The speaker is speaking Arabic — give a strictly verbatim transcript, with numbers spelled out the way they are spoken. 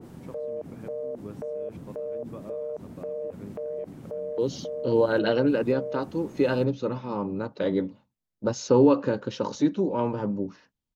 شخصي مش بحبه بس قشطة. الأغاني بقى حسب بقى، في أغاني بتعجبني في أغاني مش بص، بتعجبني. هو الأغاني القديمة بتاعته في أغاني بصراحة منها بتعجبني، بس هو ك... كشخصيته أنا ما بحبوش.